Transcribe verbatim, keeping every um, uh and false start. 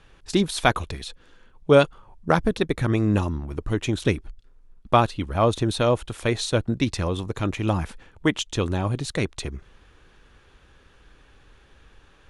Steve's faculties were rapidly becoming numb with approaching sleep, but he roused himself to face certain details of the country life, which till now had escaped him.